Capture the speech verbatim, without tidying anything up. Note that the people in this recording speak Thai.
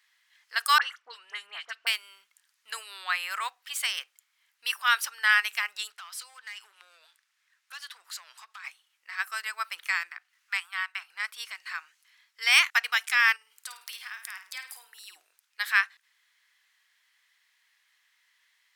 แล้วก็อีกกลุ่มหนึ่งเนี่ยจะเป็นหน่วยรบพิเศษมีความชำนาญในการยิงต่อสู้ในอุโมงค์ก็จะถูกส่งเข้าไปนะคะก็เรียกว่าเป็นการแบบแบ่งงานแบ่งหน้าที่กันทำและปฏิบัติการโจมตีทางอากาศยังคงมีอยู่นะคะ